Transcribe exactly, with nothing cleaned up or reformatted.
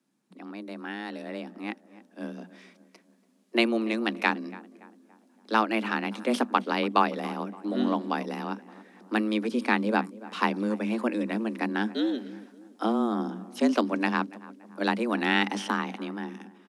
ยังไม่ได้มาหรืออะไรอย่างเงี้ยเออในมุมนึงเหมือนกันเราในฐานะที่ได้สปอตไลท์บ่อยแล้วมงลงบ่อยแล้วอะมันมีวิธีการที่แบบผายมือไปให้คนอื่นได้เหมือนกันนะเออเช่นสมมตินะครับเวลาที่หัวหน้าแอสไซน์อันนี้มา